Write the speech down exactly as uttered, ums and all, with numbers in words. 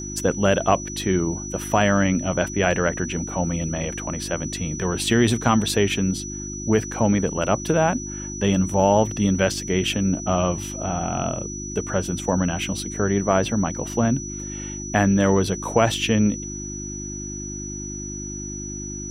that led up to the firing of F B I Director Jim Comey in May of twenty seventeen. There were a series of conversations with Comey that led up to that. They involved the investigation of uh, the president's former national security advisor, Michael Flynn. And there was a question